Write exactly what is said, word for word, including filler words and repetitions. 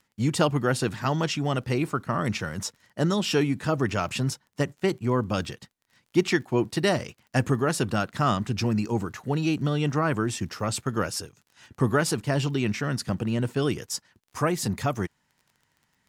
You tell Progressive how much you want to pay for car insurance, and they'll show you coverage options that fit your budget. Get your quote today at Progressive dot com to join the over twenty-eight million drivers who trust Progressive. Progressive Casualty Insurance Company and Affiliates. Price and coverage.